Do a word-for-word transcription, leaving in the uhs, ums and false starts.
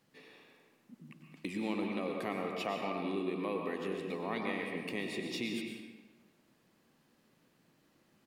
if you want to, you know, kind of chop on it a little bit more, bro, just the run game from Kansas City Chiefs.